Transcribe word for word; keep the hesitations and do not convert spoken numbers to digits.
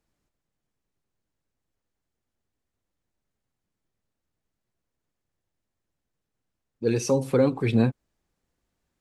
Eles são francos, né?